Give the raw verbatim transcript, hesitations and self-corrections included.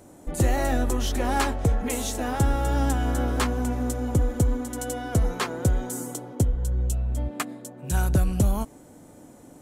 Девушка мечта.